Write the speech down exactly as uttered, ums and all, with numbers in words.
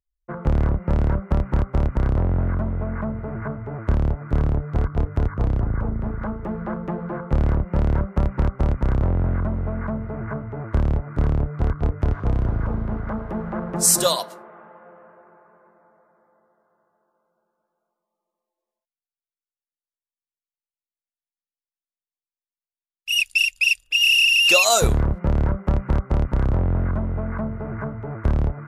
Stop. Go.